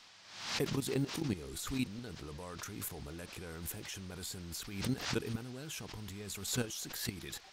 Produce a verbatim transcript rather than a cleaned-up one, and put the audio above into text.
It was in Umeå, Sweden, and the Laboratory for Molecular Infection Medicine, Sweden, that Emmanuel Charpentier's research succeeded.